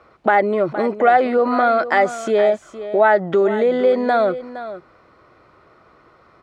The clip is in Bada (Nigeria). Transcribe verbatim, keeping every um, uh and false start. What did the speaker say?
Banio nkura yoma asie wa dolele na